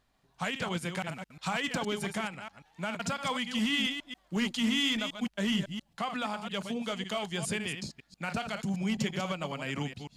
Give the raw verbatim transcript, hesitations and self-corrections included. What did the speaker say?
Haitawezekana, haitawezekana. Na nataka wiki hii, wiki hii na kuja hii, kabla hatujafunga vikao vya Senate, nataka tumuite governor wa Nairobi.